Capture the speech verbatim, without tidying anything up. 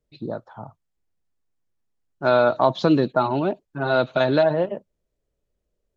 किया था? ऑप्शन देता हूं मैं। अ, पहला है